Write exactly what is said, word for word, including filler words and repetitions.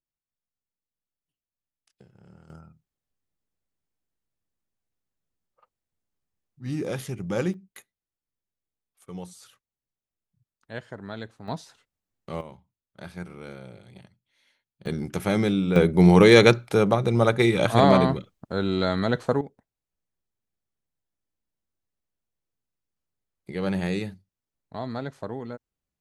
آه، مين آخر ملك في مصر؟ آخر ملك في مصر. اه آخر آه، يعني انت فاهم الجمهورية جت بعد الملكية، آخر ملك اه اه بقى. الملك فاروق. إجابة نهائية. اه الملك فاروق، لا.